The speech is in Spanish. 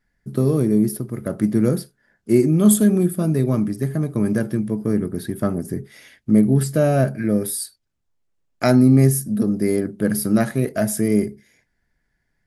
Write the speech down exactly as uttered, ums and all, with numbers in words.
todo y lo he visto por capítulos. Eh, no soy muy fan de One Piece, déjame comentarte un poco de lo que soy fan. Este, me gusta los animes donde el personaje hace